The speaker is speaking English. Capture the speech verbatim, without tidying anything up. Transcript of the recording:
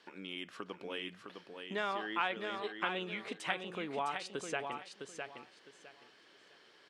need for the Blade for the Blade no, series. I, no, I mean, you could technically I mean, you could watch, technically the second, watch the second. The second.